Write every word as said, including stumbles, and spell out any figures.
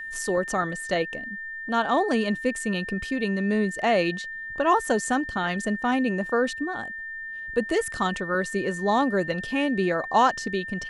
sorts are mistaken, not only in fixing and computing the moon's age, but also sometimes in finding the first month. But this controversy is longer than can be or ought to be contained